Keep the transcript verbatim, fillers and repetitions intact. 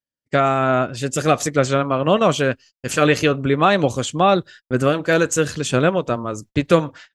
שצריך להפסיק לשלם ארנונה, או שאפשר לחיות בלי מים או חשמל, ודברים כאלה צריך לשלם אותם, אז פתאום